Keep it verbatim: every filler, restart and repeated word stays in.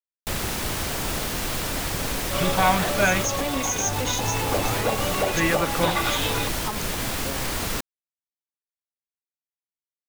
He found Faye. It's really suspicious. The other cook.